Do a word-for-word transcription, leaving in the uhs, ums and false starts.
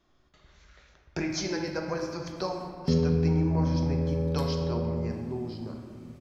Причина недовольства в том, что ты не можешь найти то, что мне нужно.